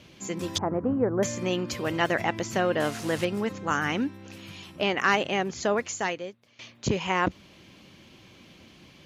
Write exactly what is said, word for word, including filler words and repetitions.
Cindy Kennedy. You're listening to another episode of Living with Lyme, and I am so excited to have